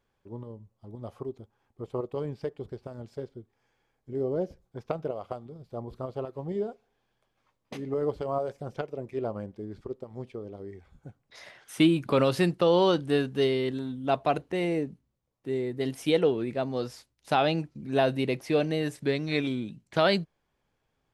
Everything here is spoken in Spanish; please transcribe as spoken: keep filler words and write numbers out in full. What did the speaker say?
alguno, alguna fruta, pero sobre todo insectos que están en el césped. Y le digo, ¿ves? Están trabajando, están buscándose la comida y luego se van a descansar tranquilamente y disfrutan mucho de la vida. Sí, conocen todo desde el- la parte de- del cielo, digamos, saben las direcciones, ven el, saben